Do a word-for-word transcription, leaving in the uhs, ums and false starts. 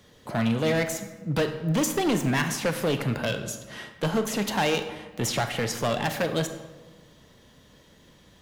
corny lyrics, but this thing is masterfully composed. The hooks are tight, the structures flow effortless.